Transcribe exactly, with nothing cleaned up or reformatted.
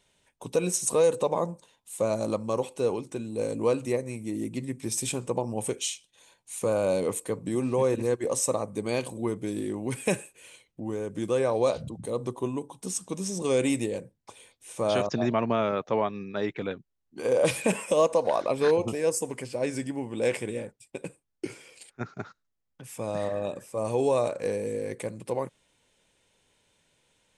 كنت انا لسه صغير طبعا. فلما رحت قلت ل- لوالدي يعني يجي- يجيب لي بلاي ستيشن، طبعا ما وافقش. ف- فكان بيقول اللي هو اللي هي بيأثر على الدماغ وبي... و... وبيضيع وقت والكلام ده كله. كنت لسه كنت لسه صغيرين يعني. ف شفت ان دي معلومه طبعا اي كلام. اه طبعا، عشان هو تلاقيه اصلا ما كانش عايز يجيبه بالاخر يعني. ف... فهو آه، كان طبعا